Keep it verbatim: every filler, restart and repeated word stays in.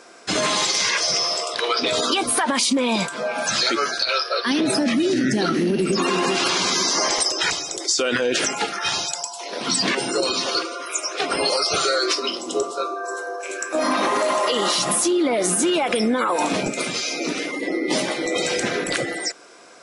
Jetzt aber schnell! Ein Verbündeter wurde getötet. Sein Held. Ich ziele sehr genau.